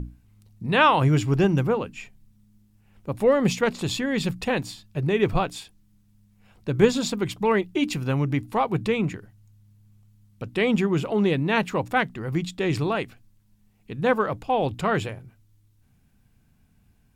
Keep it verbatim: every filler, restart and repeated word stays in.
Now he was within the village. Before him stretched a series of tents and native huts. The business of exploring each of them would be fraught with danger. But danger was only a natural factor of each day's life. It never appalled Tarzan.